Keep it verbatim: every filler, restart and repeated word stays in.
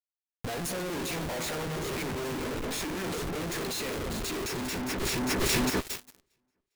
南三路金华山和平公园是日本宫城县解除制止。